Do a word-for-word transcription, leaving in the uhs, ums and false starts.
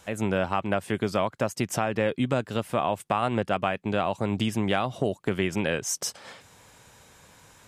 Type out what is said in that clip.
Reisende haben dafür gesorgt, dass die Zahl der Übergriffe auf Bahnmitarbeitende auch in diesem Jahr hoch gewesen ist.